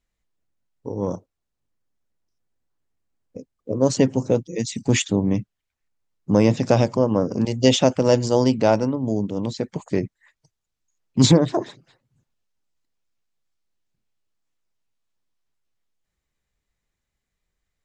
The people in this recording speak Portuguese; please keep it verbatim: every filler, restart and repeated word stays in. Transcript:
Pô, eu não sei porque eu tenho esse costume. Manhã fica reclamando de deixar a televisão ligada no mundo, eu não sei por quê.